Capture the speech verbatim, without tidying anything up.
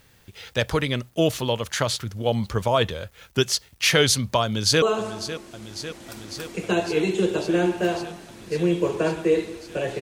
They're putting an awful lot of trust with one provider that's chosen by Mozilla. Esta, el hecho de esta planta es muy importante para